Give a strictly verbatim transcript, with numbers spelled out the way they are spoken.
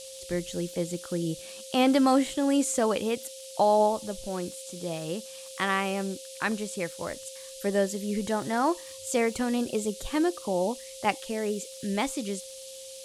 spiritually, physically, and emotionally. So it hits all the points today, and I am I'm just here for it. For those of you who don't know, serotonin is a chemical that carries messages